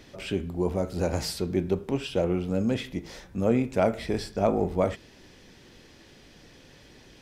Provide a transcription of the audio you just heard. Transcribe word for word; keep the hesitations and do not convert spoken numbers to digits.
Przy ich głowach zaraz sobie dopuszcza różne myśli. No i tak się stało właśnie.